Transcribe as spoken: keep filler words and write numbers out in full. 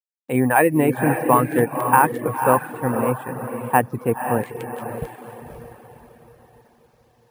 A United Nations-sponsored act of self-determination had to take place.